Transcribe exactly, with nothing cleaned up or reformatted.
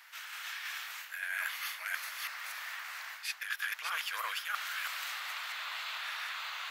Uh, maar ja, het is echt geen plaatje hoor. Ja.